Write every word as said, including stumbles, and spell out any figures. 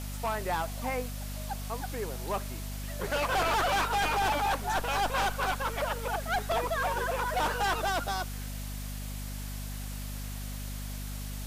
find out, hey, I'm feeling lucky.